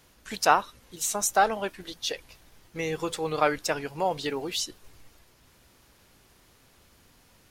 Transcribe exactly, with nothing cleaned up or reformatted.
Plus tard, il s'installe en République tchèque, mais retournera ultérieurement en Biélorussie.